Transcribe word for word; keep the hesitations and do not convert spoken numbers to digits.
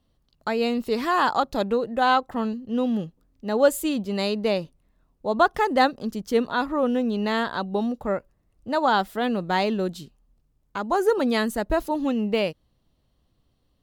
Ɔyɛ mfeha a ɔtɔ do duakron no mu na wosii gyinae dɛ wɔbɛka dɛm nkyekyɛmu ahorow no nyinaa abɔmu kor na wɔafrɛ no biology. Abɔdze mu nyansapɛfo huu dɛ